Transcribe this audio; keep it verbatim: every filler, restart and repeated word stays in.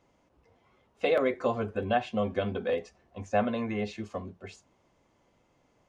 Feary covered the national gun debate, examining the issue from the perspective